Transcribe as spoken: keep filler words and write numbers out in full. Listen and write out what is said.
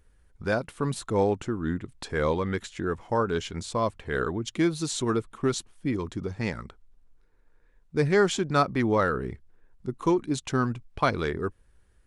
That from skull to root of tail a mixture of hardish and soft hair which gives a sort of crisp feel to the hand. The hair should not be wiry. The coat is termed pile or